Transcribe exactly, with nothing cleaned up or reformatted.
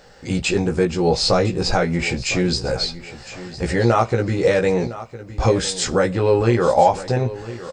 Each individual site is how you should choose this. If you're not going to be adding posts regularly or often,